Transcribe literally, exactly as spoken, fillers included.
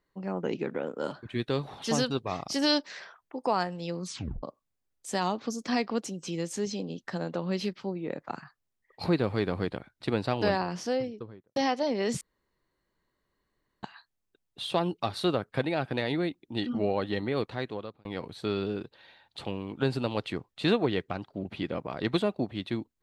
重要的一个人了。我觉得其实算是吧。其实不管你有什么，只要不是太过紧急的事情，你可能都会去赴约吧。会的，会的，会的，基本上我对啊，所以都会的。对啊，在你的算啊，是的，肯定啊，肯定啊，因为你嗯我也没有太多的朋友是从认识那么久，其实我也蛮孤僻的吧，也不算孤僻，就